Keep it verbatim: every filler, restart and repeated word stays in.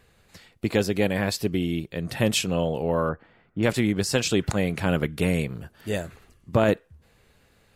because, again, it has to be intentional, or you have to be essentially playing kind of a game. Yeah. But